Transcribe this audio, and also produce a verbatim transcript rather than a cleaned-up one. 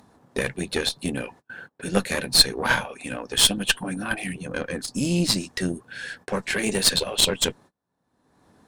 that we just, you know, we look at it and say, wow, you know, there's so much going on here. You know, it's easy to portray this as all sorts of